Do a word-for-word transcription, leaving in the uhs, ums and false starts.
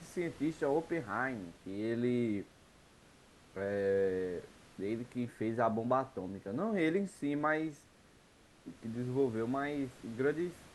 cientista Oppenheimer, que ele é, ele que fez a bomba atômica, não ele em si, mas que desenvolveu, mas grandes